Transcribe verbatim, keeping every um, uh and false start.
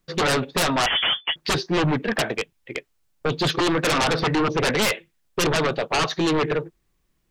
उसकी हेल्प से हमारे पच्चीस किलोमीटर कट गए। ठीक है, पच्चीस किलोमीटर हमारे शेड्यूल से कट गए। फिर भाई बता पांच किलोमीटर,